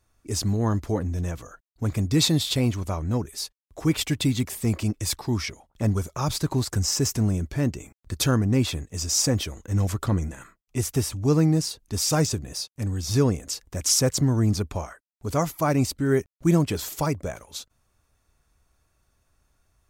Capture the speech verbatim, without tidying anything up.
is more important than ever. When conditions change without notice, quick strategic thinking is crucial. And with obstacles consistently impending, determination is essential in overcoming them. It's this willingness, decisiveness, and resilience that sets Marines apart. With our fighting spirit, we don't just fight battles.